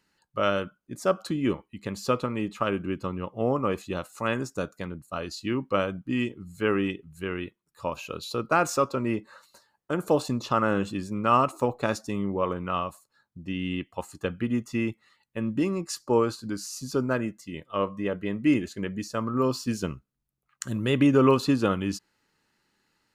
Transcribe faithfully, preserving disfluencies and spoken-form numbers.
But it's up to you. You can certainly try to do it on your own, or if you have friends that can advise you, but be very, very cautious. So that's certainly unforeseen challenge, is not forecasting well enough the profitability and being exposed to the seasonality of the Airbnb. There's going to be some low season, and maybe the low season is